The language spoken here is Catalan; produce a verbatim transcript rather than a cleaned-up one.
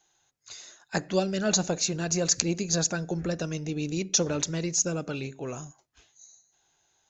Actualment els afeccionats i els crítics estan completament dividits sobre els mèrits de la pel·lícula.